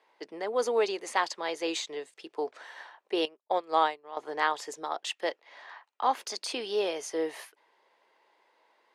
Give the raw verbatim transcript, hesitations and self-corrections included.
And there was already this atomization of people being online rather than out as much. But after two years of